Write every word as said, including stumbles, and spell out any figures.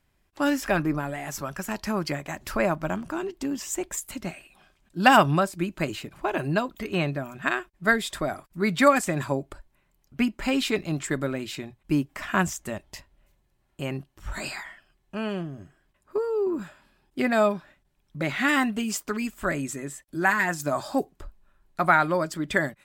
Well, this is going to be my last one because I told you I got twelve, but I'm going to do six today. Love must be patient. What a note to end on, huh? Verse twelve. Rejoice in hope. Be patient in tribulation. Be constant in prayer. Mm. Whew. You know, behind these three phrases lies the hope of our Lord's return.